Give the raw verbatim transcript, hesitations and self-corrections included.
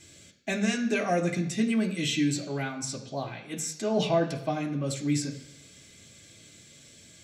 And then there are the continuing issues around supply. It's still hard to find the most recent